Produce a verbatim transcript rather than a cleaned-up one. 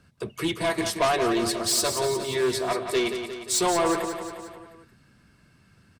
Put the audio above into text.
The prepackaged binaries are several years out of date, so I recommend